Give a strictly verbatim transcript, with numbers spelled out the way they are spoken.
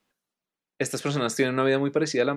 estas personas tienen una vida muy parecida a la